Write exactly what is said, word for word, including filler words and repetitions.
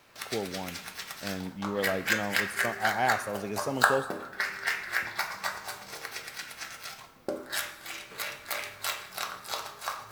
Core one, and you were like, you know, it's. I asked, I was like, is someone close?